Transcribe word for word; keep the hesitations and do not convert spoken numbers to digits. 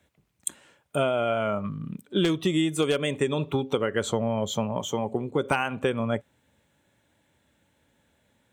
Uh, le utilizzo ovviamente non tutte perché sono, sono, sono comunque tante, non è